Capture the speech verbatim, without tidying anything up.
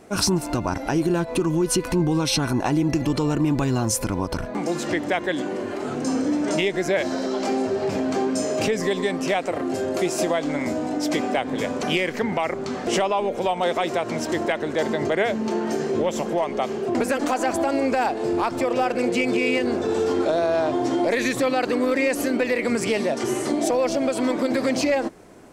Сыныпта бар. Әйгілі актер Войтектің болашағын әлемдік додалармен байланыстырып отыр. Бұл спектакль негізі кез келген театр фестивалінің спектаклі. Еркін барып, жалауы құламай қайтатын спектакльдердің бірі осы қуантады. Біздің Қазақстанның да актерлардың деңгейін, режиссерлардың өресін білдіргіміз келді. Сол үшін біз мүмкіндігінше